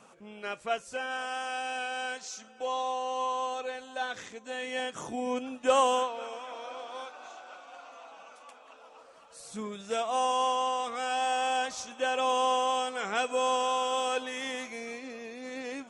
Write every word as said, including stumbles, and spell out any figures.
نفسش بار لخته خون داشت، سوز آهش در آن حوالی